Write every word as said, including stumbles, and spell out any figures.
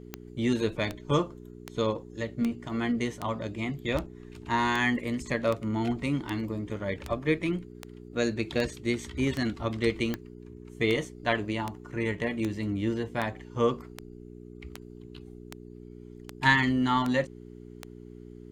use effect hook. So let me comment this out again here, and instead of mounting I'm going to write updating. Well, because this is an updating phase that we have created using use effect hook. And now let's